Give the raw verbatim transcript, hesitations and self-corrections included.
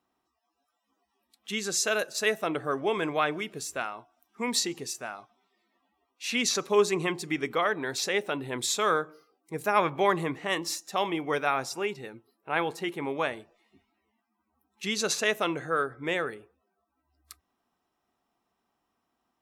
Jesus saith unto her, Woman, why weepest thou? Whom seekest thou? She, supposing him to be the gardener, saith unto him, Sir, if thou have borne him hence, tell me where thou hast laid him, and I will take him away. Jesus saith unto her, Mary.